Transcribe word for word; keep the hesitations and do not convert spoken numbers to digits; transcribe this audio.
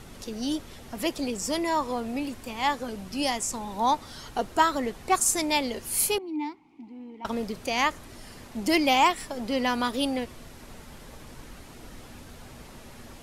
accueilli avec les honneurs militaires dus à son rang par le personnel féminin de l'armée de terre, de l'air, de la marine